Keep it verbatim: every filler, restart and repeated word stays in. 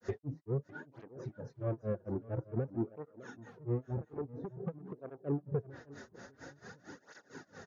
servicio, de situación eh, familiar problemática, eh, la recomendación fundamental